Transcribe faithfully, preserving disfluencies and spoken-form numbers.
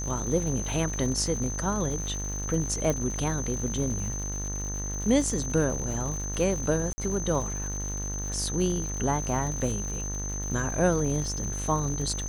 while living at Hampton-Sydney College, Prince Edward County, Virginia. Missus Burwell gave birth to a daughter, a sweet, black-eyed baby, my earliest and fondest